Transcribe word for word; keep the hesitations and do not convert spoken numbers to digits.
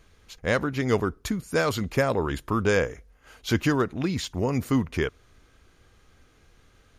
averaging over two thousand calories per day. Secure at least one food kit.